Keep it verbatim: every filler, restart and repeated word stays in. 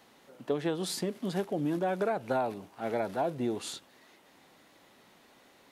Então Jesus sempre nos recomenda agradá-lo, agradar a Deus.